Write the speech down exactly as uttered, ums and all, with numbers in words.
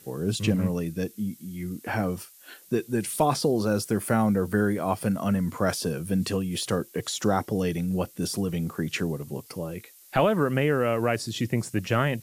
for is generally mm-hmm. that y- you have that, that fossils as they're found are very often unimpressive until you start extrapolating what this living creature would have looked like. However, Mayer uh, writes that she thinks the giant